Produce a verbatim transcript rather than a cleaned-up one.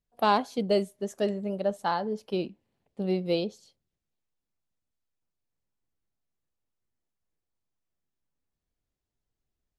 parte das, das coisas engraçadas que tu viveste?